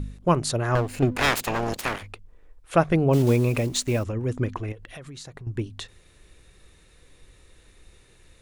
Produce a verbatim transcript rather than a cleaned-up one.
Once an owl flew past along the tarmac, flapping one wing against the other rhythmically at every second beat.